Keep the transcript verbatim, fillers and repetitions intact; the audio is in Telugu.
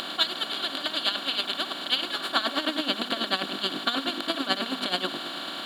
పంతొమ్మిది వందల యాభై ఏడులో రెండో సాధారణ ఎన్నికల నాటికి అంబేద్కర్ మరణించారు.